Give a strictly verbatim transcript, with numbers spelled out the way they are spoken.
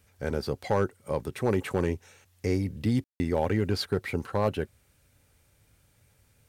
and as a part of the twenty twenty A D P Audio Description Project.